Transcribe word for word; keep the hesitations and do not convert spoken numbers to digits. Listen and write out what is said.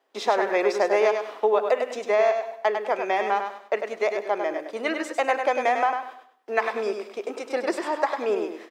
انتشار الفيروس هذايا هو ارتداء الكمامه. ارتداء الكمامه كي نلبس انا الكمامه نحميك، كي انت تلبسها تحميني.